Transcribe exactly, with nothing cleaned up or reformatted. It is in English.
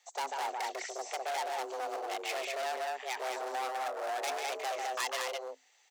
stuff like that, specifically about the treasure was more rewarding because I, I didn't